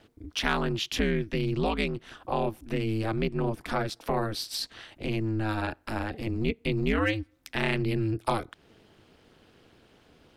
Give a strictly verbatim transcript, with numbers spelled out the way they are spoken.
challenge to the logging of the uh, mid-north coast forests in, uh, uh, in, in Newry and in Oak.